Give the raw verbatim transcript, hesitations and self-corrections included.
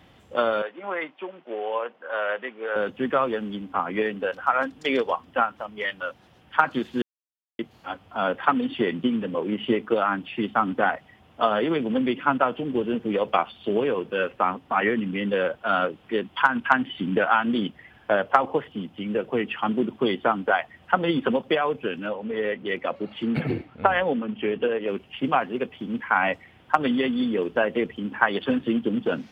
呃，因为中国呃那个最高人民法院的他那个网站上面呢，他就是啊呃他们选定的某一些个案去上载。呃，因为我们没看到中国政府有把所有的法法院里面的呃判判刑的案例，呃，包括死刑的会全部都会上载。他们以什么标准呢？我们也也搞不清楚。当然，我们觉得有起码这个平台，他们愿意有在这个平台，也算是一种整